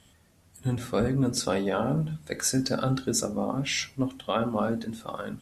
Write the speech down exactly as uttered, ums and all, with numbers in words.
In den folgenden zwei Jahren wechselte Andre Savage noch dreimal den Verein.